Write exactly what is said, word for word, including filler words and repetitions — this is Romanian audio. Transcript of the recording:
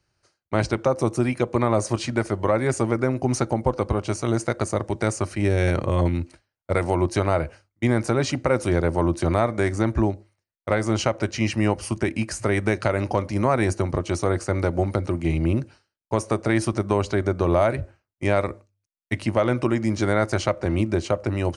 Mai așteptați o țărică până la sfârșit de februarie să vedem cum se comportă procesele astea, că s-ar putea să fie um, revoluționare. Bineînțeles, și prețul e revoluționar. De exemplu, Ryzen șapte cinci mii opt sute X trei D, care în continuare este un procesor extrem de bun pentru gaming, costă trei sute douăzeci și trei de dolari, iar echivalentul lui din generația șapte mii, de șapte mii opt